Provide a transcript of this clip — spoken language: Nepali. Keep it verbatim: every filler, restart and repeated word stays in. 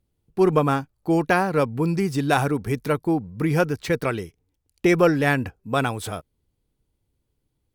पूर्वमा, कोटा र बुन्दी जिल्लाहरूभित्रको बृहद् क्षेत्रले टेबलल्यान्ड बनाउँछ।